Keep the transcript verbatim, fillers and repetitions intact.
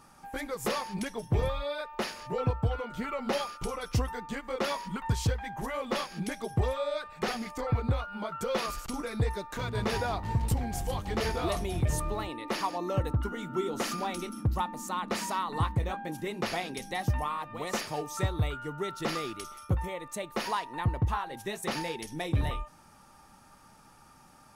Fingers up, nigga, what? Roll up on them, hit them up, pull that trigger, give it up, lift the Chevy grill up, nigga, what? Got me throwing up my dubs, through that nigga cutting it up, Tunes fucking it up. Let me explain it, how I love the three wheels swinging, drop it side to side, lock it up and then bang it. That's Ride West Coast, L A originated, prepare to take flight and I'm the pilot designated, Melee.